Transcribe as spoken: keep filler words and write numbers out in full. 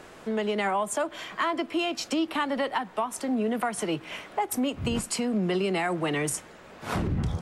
Millionaire also, and a PhD candidate at Boston University. Let's meet these two millionaire winners.